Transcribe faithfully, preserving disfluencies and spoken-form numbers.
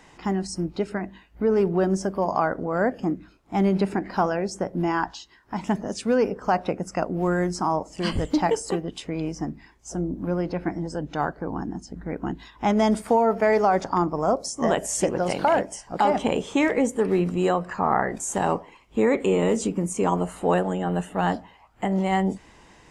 kind of some different, really whimsical artwork, and, and in different colors that match. I thought that's really eclectic. It's got words all through the text, through the trees, and some really different. There's a darker one. That's a great one. And then four very large envelopes that Let's see fit what those they cards. Okay. okay, here is the reveal card. So here it is. You can see all the foiling on the front. And then